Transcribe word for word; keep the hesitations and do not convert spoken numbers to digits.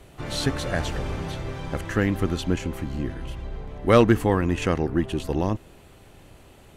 Six astronauts have trained for this mission for years, well before any shuttle reaches the launch.